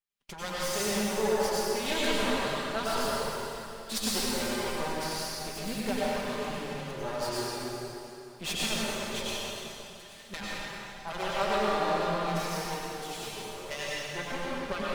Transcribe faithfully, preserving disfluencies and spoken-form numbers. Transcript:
To run the same course as the other one, that's all. Just to look at it, if you need that you should have it. Now, are there other